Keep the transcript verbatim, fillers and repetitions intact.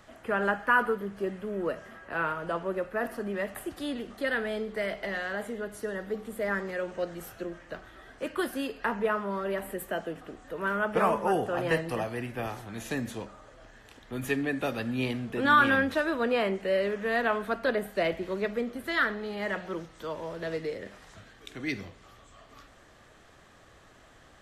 che ho allattato tutti e due, uh, dopo che ho perso diversi chili, chiaramente uh, la situazione a ventisei anni era un po' distrutta. E così abbiamo riassestato il tutto, ma non abbiamo Però, fatto oh, niente. Però ha detto la verità, nel senso, non si è inventata niente. No, niente. Non c'avevo niente, era un fattore estetico che a ventisei anni era brutto da vedere. Capito?